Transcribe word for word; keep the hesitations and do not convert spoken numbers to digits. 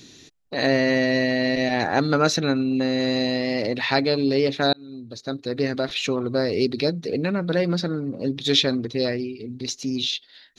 آه، اما مثلا آه، الحاجه اللي هي فعلا بستمتع بيها بقى في الشغل بقى ايه بجد، ان انا بلاقي مثلا البوزيشن بتاعي البرستيج،